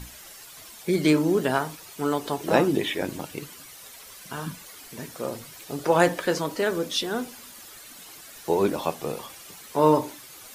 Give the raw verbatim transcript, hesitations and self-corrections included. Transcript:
Il est où, là? On l'entend pas? Là, il est chez Anne-Marie. Ah, d'accord. On pourra être présenté à votre chien? Oh, il aura peur. Oh.